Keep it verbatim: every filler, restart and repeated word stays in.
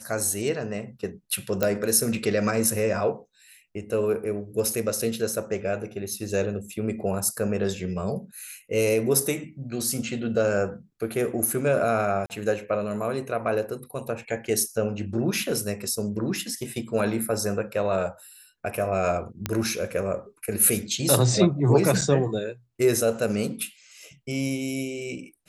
caseira, né? Que, tipo, dá a impressão de que ele é mais real. Então, eu, eu gostei bastante dessa pegada que eles fizeram no filme com as câmeras de mão. É, eu gostei do sentido da... Porque o filme, a Atividade Paranormal, ele trabalha tanto quanto, acho que a questão de bruxas, né? Que são bruxas que ficam ali fazendo aquela... aquela bruxa, aquela, aquele feitiço, Ah, sim, aquela coisa, né? invocação, né? Exatamente. E